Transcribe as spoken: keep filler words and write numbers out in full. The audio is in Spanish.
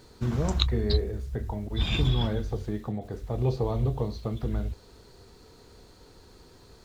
¿no? Que este, con whisky no es así, como que estarlo sobando constantemente.